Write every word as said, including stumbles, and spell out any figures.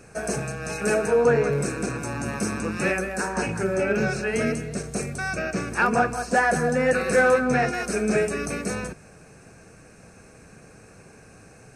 Slip away, but then I couldn't see how much that little girl meant to me.